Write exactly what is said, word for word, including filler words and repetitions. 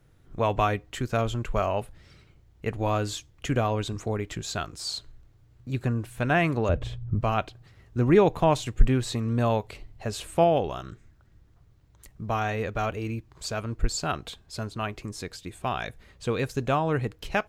Well, by two thousand twelve, it was two dollars and forty-two cents. You can finagle it, but the real cost of producing milk has fallen by about eighty-seven percent since nineteen sixty-five. So if the dollar had kept